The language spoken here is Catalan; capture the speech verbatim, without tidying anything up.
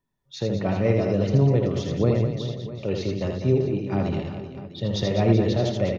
S'encarrega dels números següents, recitatiu i ària, sense gaires aspectes.